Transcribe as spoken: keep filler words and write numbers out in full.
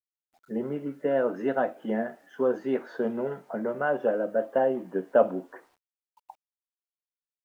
Les militaires irakiens choisirent ce nom en hommage à la bataille de Tabouk.